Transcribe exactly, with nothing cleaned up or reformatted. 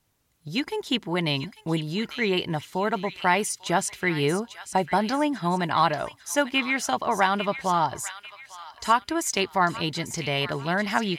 You can keep winning can when keep you winning. create an affordable create price affordable just for you just by for bundling you. home and auto. So give yourself a round of applause. Talk to a State Farm agent today to learn how you